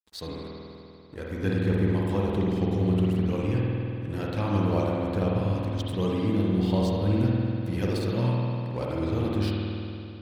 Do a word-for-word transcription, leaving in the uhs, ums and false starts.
يعني ذلك فيما قالت الحكومة الفيدرالية إنها تعمل على متابعة الأستراليين المحاصرين في هذا الصراع، وأن وزارة